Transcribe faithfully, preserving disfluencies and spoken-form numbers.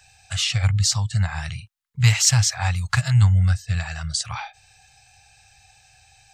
الشعر بصوت عالي، بإحساس عالي، وكأنه ممثل على مسرح.